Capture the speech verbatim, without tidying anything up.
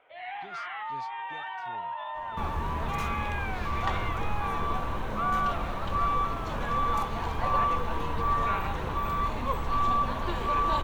Just, just get through it.